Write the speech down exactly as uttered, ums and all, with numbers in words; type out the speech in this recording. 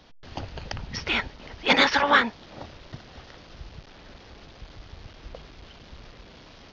Stan, another one.